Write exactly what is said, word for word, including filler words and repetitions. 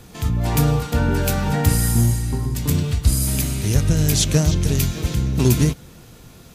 Я теж кантри люблю.